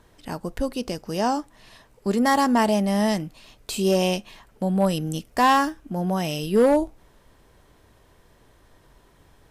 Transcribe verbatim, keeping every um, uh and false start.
라고 표기되고요. 우리나라 말에는 뒤에 뭐뭐입니까? 뭐뭐예요?